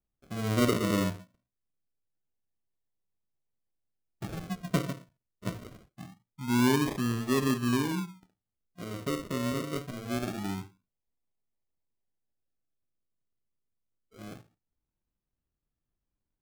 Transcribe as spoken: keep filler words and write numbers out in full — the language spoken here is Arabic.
بيمشي مجرد لون ويحط المادة في مجرد لون.